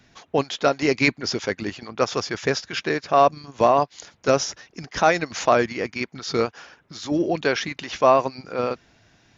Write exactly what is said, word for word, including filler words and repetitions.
und dann die Ergebnisse verglichen. Und das, was wir festgestellt haben, war, dass in keinem Fall die Ergebnisse so unterschiedlich waren,